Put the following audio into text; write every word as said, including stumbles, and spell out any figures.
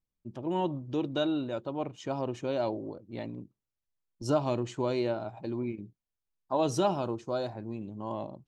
تقريبا هو الدور ده اللي يعتبر شهر شويه، او يعني ظهروا شويه حلوين. هو ظهروا شويه حلوين ان هو